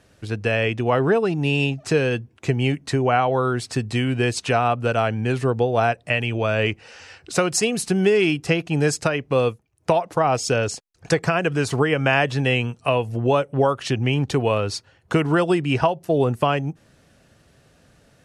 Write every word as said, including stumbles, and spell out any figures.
a day. Do I really need to commute two hours to do this job that I'm miserable at anyway? So it seems to me taking this type of thought process to kind of this reimagining of what work should mean to us could really be helpful in finding